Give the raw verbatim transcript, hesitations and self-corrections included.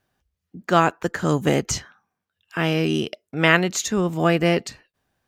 got the COVID. I managed to avoid it,